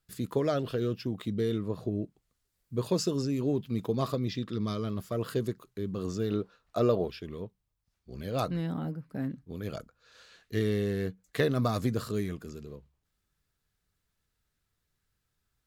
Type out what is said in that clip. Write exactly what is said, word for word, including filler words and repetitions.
לפי כל ההנחיות שהוא קיבל וכו', בחוסר זהירות מקומה חמישית למעלה נפל חבק ברזל על הראש שלו, הוא נהרג. נהרג, כן. הוא נהרג. כן, המעביד אחראי על כזה דבר.